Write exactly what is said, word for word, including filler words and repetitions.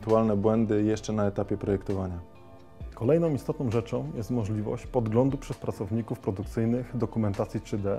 Aktualne błędy jeszcze na etapie projektowania. Kolejną istotną rzeczą jest możliwość podglądu przez pracowników produkcyjnych dokumentacji trzy D